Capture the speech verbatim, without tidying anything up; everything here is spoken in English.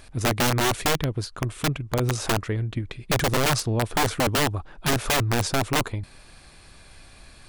As I gained my feet, I was confronted by the sentry on duty. Into the muzzle of his revolver I found myself looking.